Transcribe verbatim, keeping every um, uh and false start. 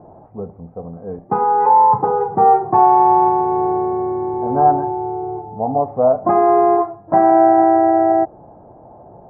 slid from seven to eight. And then one more fret,